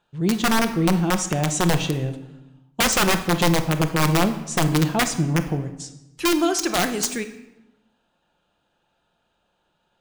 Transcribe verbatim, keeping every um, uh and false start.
Regional Greenhouse Gas Initiative. Also with Virginia Public Radio, Sandy Hausman reports. Through most of our history,